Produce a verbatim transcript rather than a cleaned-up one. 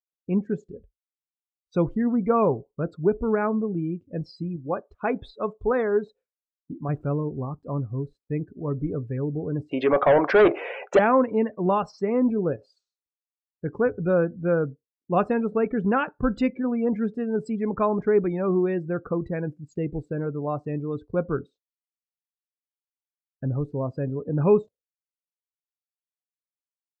interested. So here we go. Let's whip around the league and see what types of players my fellow Locked On hosts think would be available in a C J McCollum trade. Down in Los Angeles, the clip, the the Los Angeles Lakers not particularly interested in the C J McCollum trade, but you know who is? Their co-tenants, the Staples Center, the Los Angeles Clippers, and the host of Los Angeles and the host